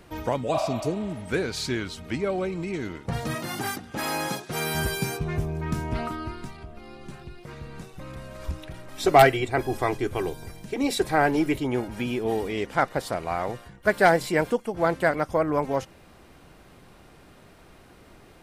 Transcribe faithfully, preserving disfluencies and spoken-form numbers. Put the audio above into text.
From Washington, this is V O A News.สบายดีท่านผู้ฟังที่เคารพที่นี่สถานีวิทยุ วี โอ เอ ภาคภาษาลาวกระจายเสียงทุกๆวันจากนครหลวงวอ